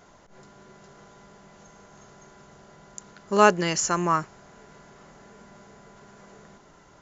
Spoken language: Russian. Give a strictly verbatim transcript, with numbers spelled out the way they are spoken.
ладно я сама